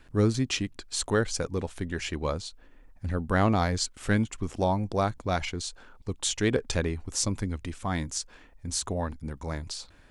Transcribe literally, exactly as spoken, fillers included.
Rosy-cheeked, square-set little figure she was, and her brown eyes, fringed with long black lashes, looked straight at Teddy with something of defiance and scorn in their glance.